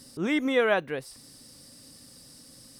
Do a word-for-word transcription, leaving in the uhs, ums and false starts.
Leave me your address.